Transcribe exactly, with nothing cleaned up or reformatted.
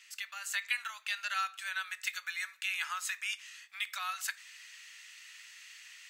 इसके बाद second row के अंदर आप जो है ना मिथिक अबिलियम के यहाँ से भी निकाल सकते